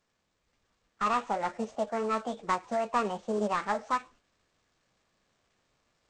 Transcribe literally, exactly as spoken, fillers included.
Arazo logistikoengatik batzuetan ezin dira gauzak